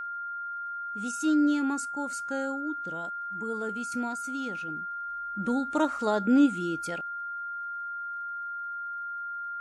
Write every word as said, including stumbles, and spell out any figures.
Весеннее московское утро было весьма свежим. Дул прохладный ветер.